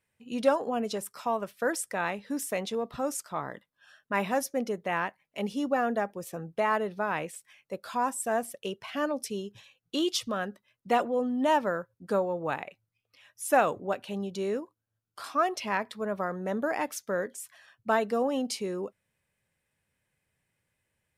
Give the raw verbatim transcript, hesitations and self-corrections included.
You don't want to just call the first guy who sends you a postcard. My husband did that, and he wound up with some bad advice that costs us a penalty each month that will never go away. So what can you do? Contact one of our member experts by going to